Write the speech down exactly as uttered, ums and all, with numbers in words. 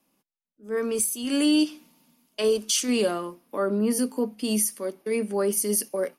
Vermicelli, a trio, or musical piece for three voices or